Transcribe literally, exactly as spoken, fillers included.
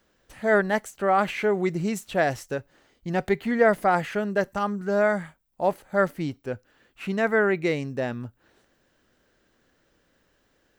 her next rush with his chest, in a peculiar fashion that tumbled her off her feet. She never regained them.